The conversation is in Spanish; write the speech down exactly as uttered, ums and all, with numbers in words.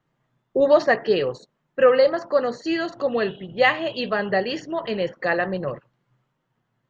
Hubo saqueos, problemas conocidos como el pillaje y vandalismo en escala menor.